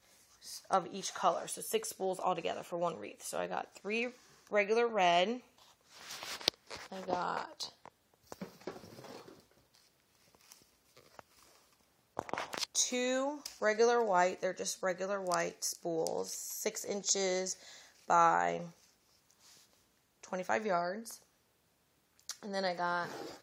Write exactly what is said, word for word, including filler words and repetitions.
of each color. So six spools altogether for one wreath. So I got three regular red. I got two regular white. They're just regular white spools. Six inches by twenty-five yards. And then I got